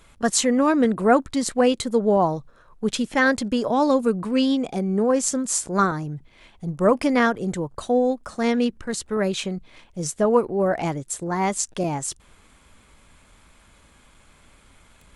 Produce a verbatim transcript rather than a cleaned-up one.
But Sir Norman groped his way to the wall, which he found to be all over green and noisome slime, and broken out into a cold, clammy perspiration as though it were at its last gasp.